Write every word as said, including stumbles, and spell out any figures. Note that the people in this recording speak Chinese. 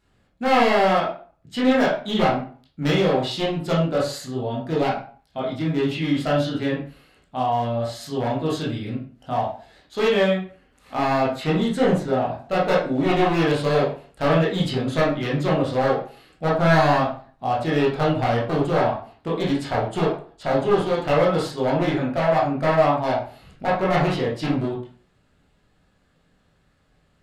那今天呢，依然没有新增的死亡个案啊，已经连续三四天啊，死亡都是零啊，所以呢啊，前一阵子啊，大概五月六月的时候，台湾的疫情算严重的时候，我看啊，这个通牌报纸啊，都一直炒作，炒作说台湾的死亡率很高啦，很高啦，哈、哦，我感觉那些真无